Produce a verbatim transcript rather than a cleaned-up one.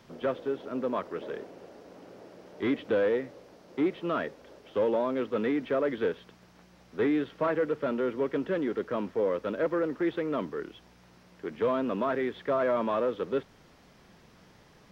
justice, and democracy. Each day, each night, so long as the need shall exist, these fighter defenders will continue to come forth in ever-increasing numbers to join the mighty sky armadas of this